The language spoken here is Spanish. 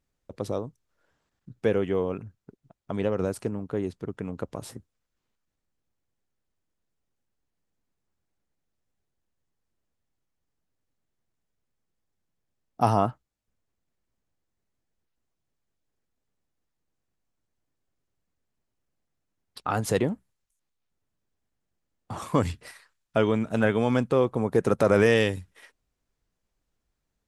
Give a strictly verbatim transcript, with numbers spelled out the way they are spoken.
ha pasado, pero yo, a mí la verdad es que nunca y espero que nunca pase. Ajá. Ah, ¿en serio? Uy, algún, en algún momento como que trataré de,